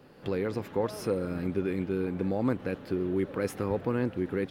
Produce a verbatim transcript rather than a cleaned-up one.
Players, of course, uh, in the in the in the moment that uh, we press the opponent, we create